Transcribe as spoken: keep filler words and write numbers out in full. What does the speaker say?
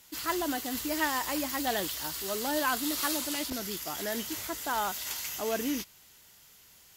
الحله ما كان فيها اي حاجه لازقه، والله العظيم الحله طلعت نظيفه. انا نسيت حتى اوريلكم.